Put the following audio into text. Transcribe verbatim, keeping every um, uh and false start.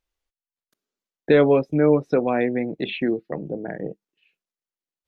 There was no surviving issue from the marriage.